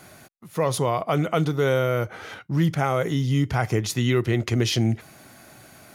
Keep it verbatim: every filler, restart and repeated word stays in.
Francois, un- under the REPower E U package, the European Commission